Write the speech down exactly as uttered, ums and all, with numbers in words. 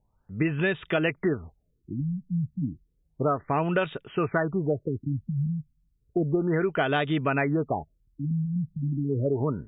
Business collective र founders society जस्ता उद्यमीहरूका लागि बनाइएका हुन्।